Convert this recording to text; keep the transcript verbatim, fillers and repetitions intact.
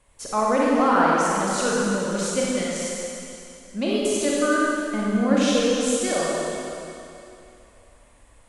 already lies in a certain more stiffness, made stiffer and more shaky still.